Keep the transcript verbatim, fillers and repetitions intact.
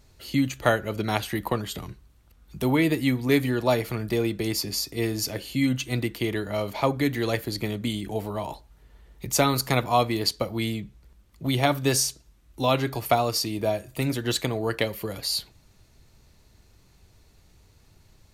huge part of the Mastery Cornerstone. The way that you live your life on a daily basis is a huge indicator of how good your life is going to be overall. It sounds kind of obvious, but we we have this logical fallacy that things are just going to work out for us.